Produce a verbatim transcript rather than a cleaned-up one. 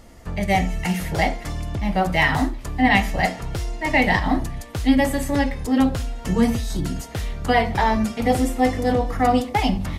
and then I flip, and I go down, and then I flip, and I go down, and it does this like little with heat, but um, it does this like little curly thing.